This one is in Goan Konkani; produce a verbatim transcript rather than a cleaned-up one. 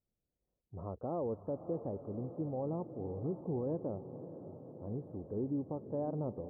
म्हाका आवडटात त्या सायकलींची मोलां पळोवनूच घुंवळ येता आनी सूटय दिवपाक तयार ना तो.